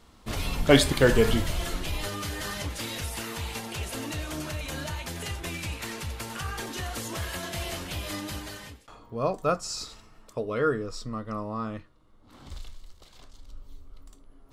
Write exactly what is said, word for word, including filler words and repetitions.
I used to care Genji. Well, that's hilarious, I'm not gonna lie.